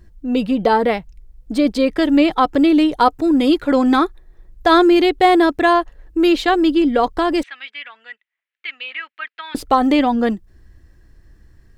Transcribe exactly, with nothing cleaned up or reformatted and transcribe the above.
मिगी डर ऐ जे जेकर में अपने लेई आपूं नेईं खड़ोन्नां तां मेरे भैनां भ्रा म्हेशा मिगी लौह्का गै समझदे रौह्ङन ते मेरे उप्पर धौंस पांदे रौह्ङन।